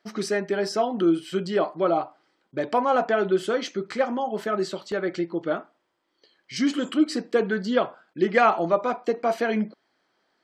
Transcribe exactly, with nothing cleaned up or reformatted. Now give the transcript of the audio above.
trouve que c'est intéressant de se dire, voilà, ben, pendant la période de seuil, je peux clairement refaire des sorties avec les copains. Juste le truc, c'est peut-être de dire, les gars, on va pas peut-être pas faire une